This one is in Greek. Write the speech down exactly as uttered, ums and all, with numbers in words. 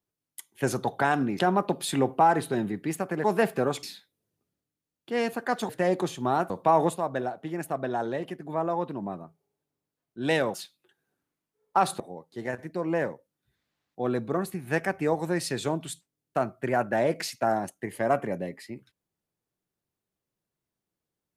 θες να το κάνεις. Και άμα το ψιλοπάρεις το εμ βι πι, στα τελευταία δεύτερος. Και θα κάτσω αυτά είκοσι μάτς. Πάω εγώ στο αμπελα... Πήγαινε στα Αμπελαλέ και την κουβαλάω εγώ την ομάδα. Λέω. Άστοχο. Και γιατί το λέω. Ο Λεμπρόν στη δέκατη όγδοη σεζόν του στα τριάντα έξι, τα τρυφερά τριάντα έξι.